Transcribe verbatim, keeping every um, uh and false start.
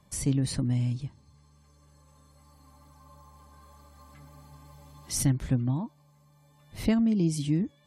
c'est le sommeil. Simplement, fermez les yeux